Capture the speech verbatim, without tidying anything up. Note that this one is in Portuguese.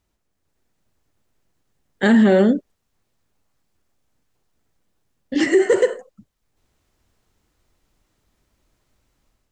Aham.